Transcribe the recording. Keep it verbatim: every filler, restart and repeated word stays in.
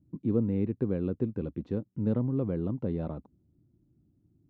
ഇവ നേരിട്ട് വെള്ളത്തിൽ തിളപ്പിച്ച് നിറമുള്ള വെള്ളം തയ്യാറാക്കും.